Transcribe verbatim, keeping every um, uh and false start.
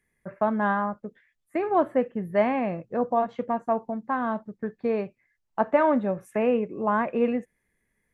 orfanato. Se você quiser, eu posso te passar o contato, porque até onde eu sei, lá eles